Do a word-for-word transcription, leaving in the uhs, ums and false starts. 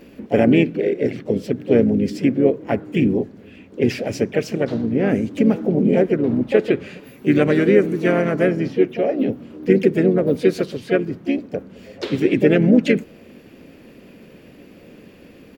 Para mí el concepto de municipio activo es acercarse a la comunidad. ¿Y qué más comunidad que los muchachos? Y la mayoría ya van a tener dieciocho años. Tienen que tener una conciencia social distinta y, y tener mucha